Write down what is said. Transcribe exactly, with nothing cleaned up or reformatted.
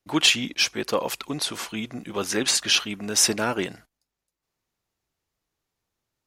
Gucci später oft unzufrieden über selbstgeschriebene Szenarien.